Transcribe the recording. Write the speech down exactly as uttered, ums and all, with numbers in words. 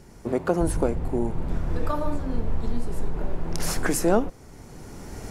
메카 선수가 있고. 메카 선수는 이길 수 있을까요? 글쎄요?